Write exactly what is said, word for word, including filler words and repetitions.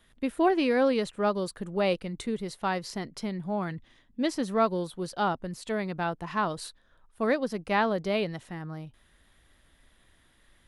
Before the earliest Ruggles could wake and toot his five-cent tin horn, Missus Ruggles was up and stirring about the house, for it was a gala day in the family.